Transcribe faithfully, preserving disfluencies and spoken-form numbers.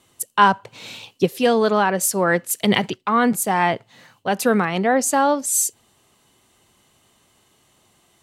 up, you feel a little out of sorts. And at the onset, let's remind ourselves